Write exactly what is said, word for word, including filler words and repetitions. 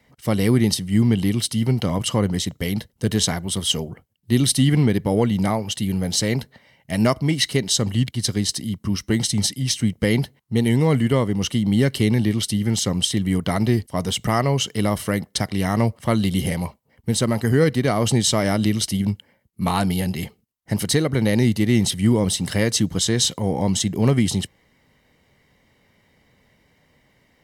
for at lave et interview med Little Steven, der optrådte med sit band The Disciples of Soul. Little Steven med det borgerlige navn Steven Van Zandt er nok mest kendt som leadguitarist i Bruce Springsteens E Street Band, men yngre lyttere vil måske mere kende Little Steven som Silvio Dante fra The Sopranos eller Frank Tagliano fra Lilyhammer. Men som man kan høre i dette afsnit, så er Little Steven meget mere end det. Han fortæller blandt andet i dette interview om sin kreative proces og om sin undervisnings